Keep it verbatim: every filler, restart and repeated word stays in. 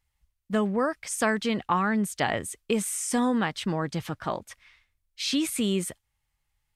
The work Sergeant Arns does is so much more difficult. She sees